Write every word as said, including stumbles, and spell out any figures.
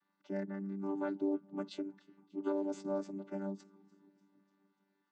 Kerem'in normalde o maçın burada olması lazımdı penaltı.